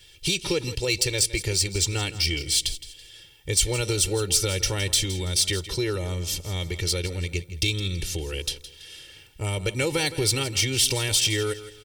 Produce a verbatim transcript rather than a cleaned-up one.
He couldn't play tennis because he was not juiced. It's one of those words that I try to uh, steer clear of uh, because I don't want to get dinged for it. Uh, but Novak was not juiced last year,